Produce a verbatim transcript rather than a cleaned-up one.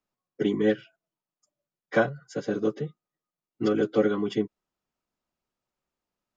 primer K sacerdote no le otorga mucha importancia.